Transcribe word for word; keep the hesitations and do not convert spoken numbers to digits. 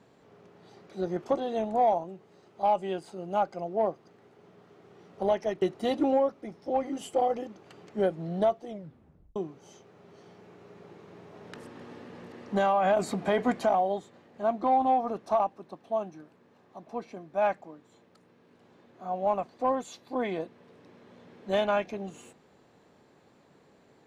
Because if you put it in wrong, obviously it's not going to work. But like I, it didn't work before you started, you have nothing to lose. Now I have some paper towels, and I'm going over the top with the plunger. I'm pushing backwards. I want to first free it, then I can